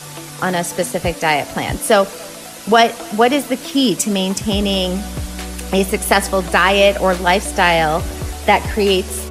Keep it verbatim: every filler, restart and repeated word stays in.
on a specific diet plan. So what what is the key to maintaining a successful diet or lifestyle that creates